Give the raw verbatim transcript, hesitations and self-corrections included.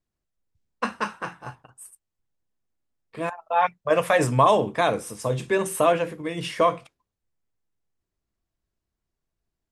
Caraca, mas não faz mal? Cara, só só de pensar eu já fico meio em choque.